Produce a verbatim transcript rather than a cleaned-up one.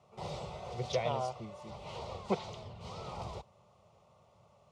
Vagina uh, squeezy.